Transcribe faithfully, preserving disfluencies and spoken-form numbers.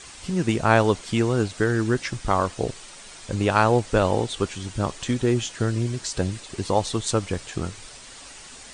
King of the Isle of Kela is very rich and powerful, and the Isle of Bells, which is about two days' journey in extent, is also subject to him.